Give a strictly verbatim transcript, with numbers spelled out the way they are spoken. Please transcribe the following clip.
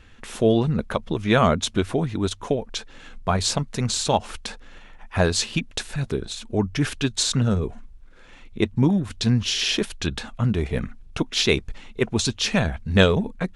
fallen a couple of yards before he was caught by something soft, as heaped feathers or drifted snow. It moved and shifted under him, took shape. It was a chair, no, a